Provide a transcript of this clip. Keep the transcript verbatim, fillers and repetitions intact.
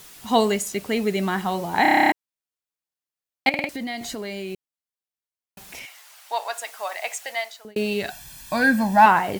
holistically within my whole life. Exponentially, what what's it called? Exponentially override